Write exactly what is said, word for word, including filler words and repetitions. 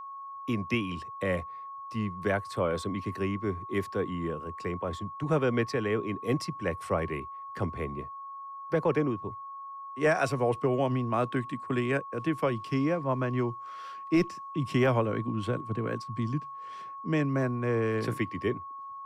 en del af de værktøjer, som I kan gribe efter i reklamebranchen. Du har været med til at lave en anti-Black Friday-kampagne. Hvad går den ud på? Ja, altså vores bureau og mine meget dygtige kolleger, og det er for IKEA, hvor man jo... Et, IKEA holder jo ikke udsalg, for det var altid billigt. Men man... Øh, Så fik de den.